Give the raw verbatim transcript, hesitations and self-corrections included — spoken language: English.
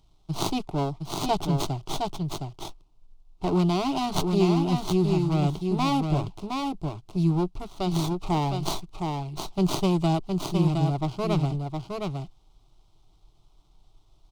a sequel, such and such, such and such. But when I ask when you I ask if you, you have read you my have book, my book, you will profess you will surprise, surprise, and say that and say you that have never heard of it, never heard of it.